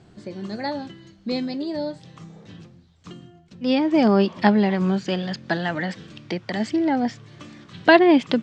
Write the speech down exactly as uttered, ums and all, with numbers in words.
Segundo grado, bienvenidos. El día de hoy hablaremos de las palabras tetrasílabas. Para esto